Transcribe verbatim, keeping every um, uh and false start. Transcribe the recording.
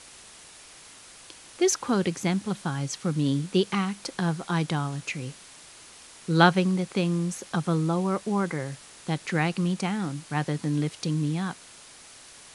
This quote exemplifies for me the act of idolatry, loving the things of a lower order that drag me down rather than lifting me up.